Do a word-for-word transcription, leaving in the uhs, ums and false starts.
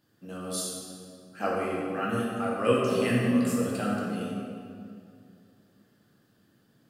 knows how we run it. I wrote the handbook for the company.